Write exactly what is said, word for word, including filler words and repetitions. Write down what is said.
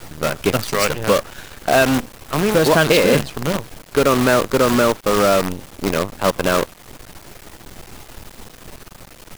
uh, gifts That's right, and stuff. Yeah. But um, I mean, first hand experience for Mel. Good on Mel. Good on Mel for um, you know, helping out.